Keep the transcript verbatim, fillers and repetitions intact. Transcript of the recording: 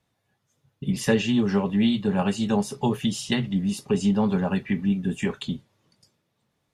Il s'agit aujourd'hui de la résidence officielle du vice-président de la République de Turquie.